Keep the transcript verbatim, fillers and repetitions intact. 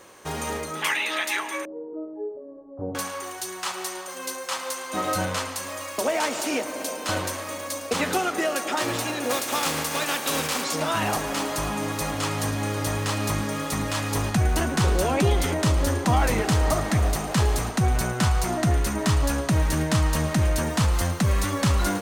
The way I see it, if you're gonna build a time machine into a car, why not do it from style? I'm glorious. This party is perfect.